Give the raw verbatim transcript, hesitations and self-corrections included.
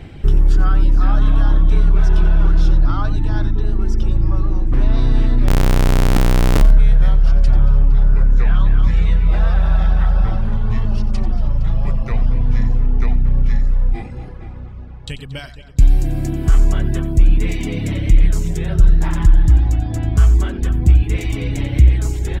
Keep trying, all you gotta do is keep pushing, all you gotta do is keep moving. Don't give up, don't give up. But don't give, don't give up. Take it back. I'm undefeated, I'm still alive. I'm undefeated.